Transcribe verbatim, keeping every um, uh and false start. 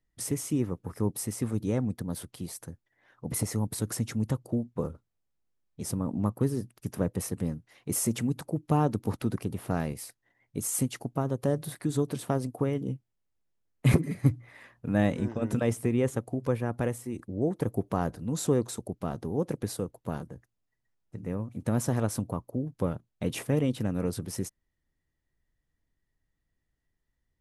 obsessiva, porque o obsessivo ele é muito masoquista. O obsessivo é uma pessoa que sente muita culpa. Isso é uma, uma coisa que tu vai percebendo. Ele se sente muito culpado por tudo que ele faz. Ele se sente culpado até dos que os outros fazem com ele. Né? Enquanto na Uhum. histeria essa culpa já aparece o outro é culpado. Não sou eu que sou culpado, outra pessoa é culpada. Entendeu? Então essa relação com a culpa é diferente na neurose obsessiva.